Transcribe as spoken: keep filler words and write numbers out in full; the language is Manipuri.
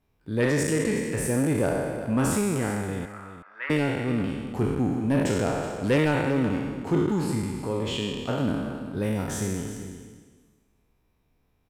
Legislative Assembly-ꯗ ꯃꯁꯤꯡ ꯌꯥꯝꯅ ꯂꯩꯉꯥꯛꯂꯣꯟꯒꯤ ꯈꯨꯠꯄꯨ ꯅꯠꯇ꯭ꯔꯒ ꯂꯩꯉꯥꯛꯂꯣꯟꯒꯤ ꯈꯨꯠꯄꯨꯁꯤꯡꯒꯤ ꯀꯣꯑꯣꯂꯤꯁꯟ ꯑꯗꯨꯅ ꯂꯩꯉꯥꯛ ꯁꯦꯝꯃꯤ꯫